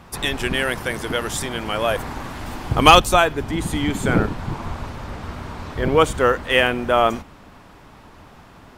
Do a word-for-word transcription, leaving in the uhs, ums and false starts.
engineering things I've ever seen in my life. I'm outside the D C U Center in Worcester, and um,